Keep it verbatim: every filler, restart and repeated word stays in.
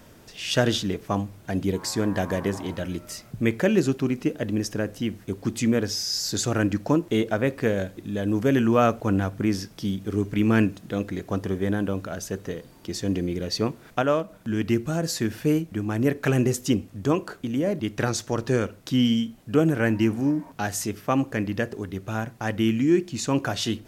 charge les femmes en direction d'Agadez et d'Arlit. Mais quand les autorités administratives et coutumières se sont rendues compte, et avec euh, la nouvelle loi qu'on a prise qui réprimande donc, les contrevenants donc, à cette question de migration, alors le départ se fait de manière clandestine. Donc il y a des transporteurs qui donnent rendez-vous à ces femmes candidates au départ à des lieux qui sont cachés.